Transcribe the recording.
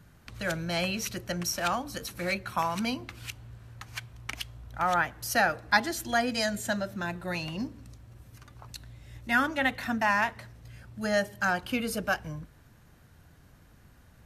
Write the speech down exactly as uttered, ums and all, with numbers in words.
They're amazed at themselves. It's very calming. All right, so I just laid in some of my green. Now I'm gonna come back with uh, Cute as a Button.